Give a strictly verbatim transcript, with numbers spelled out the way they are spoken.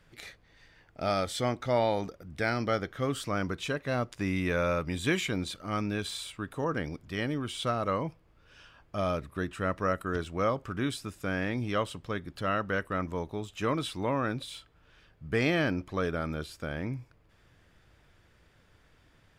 A song called Down by the Coastline, but check out the uh, musicians on this recording. Danny Rosato, uh, great trap rocker as well, produced the thing. He also played guitar, background vocals. Jonas Lawrence, band played on this thing.